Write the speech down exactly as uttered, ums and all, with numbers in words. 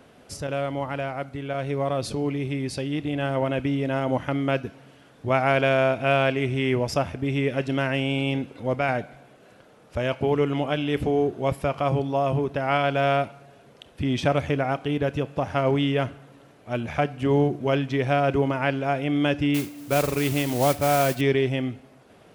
السلام على عبد الله ورسوله سيدنا ونبينا محمد وعلى آله وصحبه أجمعين، وبعد. فيقول المؤلف وفقه الله تعالى في شرح العقيدة الطحاوية: الحج والجهاد مع الأئمة برهم وفاجرهم.